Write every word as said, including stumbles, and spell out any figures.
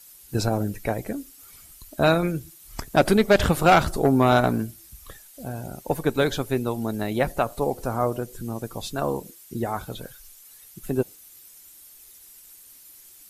de zaal in te kijken. Um, nou, toen ik werd gevraagd om, uh, uh, of ik het leuk zou vinden om een uh, Jefta-talk te houden, toen had ik al snel ja gezegd. Ik vind het